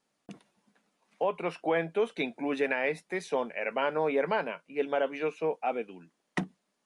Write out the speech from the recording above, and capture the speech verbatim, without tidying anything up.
Otros cuentos que incluyen a este son "Hermano y hermana" y "El maravilloso abedul".